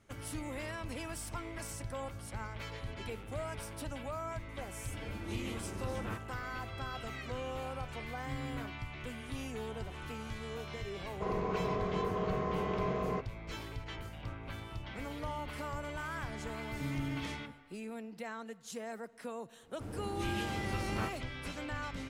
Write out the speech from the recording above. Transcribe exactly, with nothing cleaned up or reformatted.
To him he was hung a sickle tongue. He gave words to the wordless. He was fortified by the blood of the Lamb, the yield of the field that he holds. When the Lord called Elijah, he went down to Jericho. Look away to the mountain